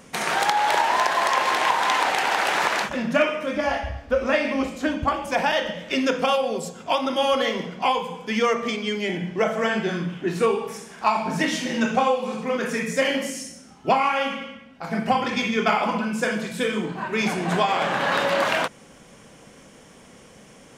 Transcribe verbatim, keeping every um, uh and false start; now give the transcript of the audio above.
And don't forget that Labour was two points ahead in the polls on the morning of the European Union referendum results. Our position in the polls has plummeted since. Why? I can probably give you about one hundred seventy-two reasons why.